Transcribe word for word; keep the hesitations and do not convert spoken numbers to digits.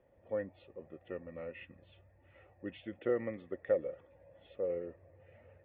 points of determinations, which determines the color. So